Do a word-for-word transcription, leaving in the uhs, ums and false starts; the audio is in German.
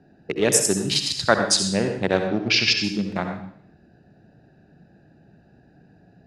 der erste nicht traditionell pädagogische Studiengang.